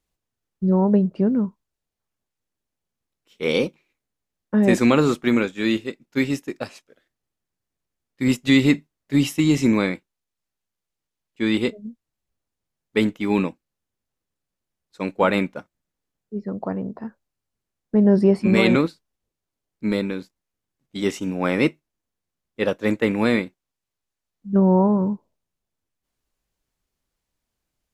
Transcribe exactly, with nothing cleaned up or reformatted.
No, veintiuno. ¿Qué? A Se ver, suman los dos primeros. Yo dije, tú dijiste, ah, espera. Tú dijiste- yo dije, tú dijiste diecinueve. Yo dije veintiuno. Son cuarenta. sí son cuarenta. Menos diecinueve. Menos, menos diecinueve era treinta y nueve. No,